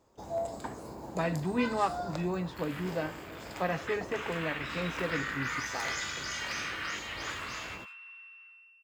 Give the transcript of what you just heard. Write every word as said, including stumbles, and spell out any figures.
Balduino acudió en su ayuda para hacerse con la regencia del principado.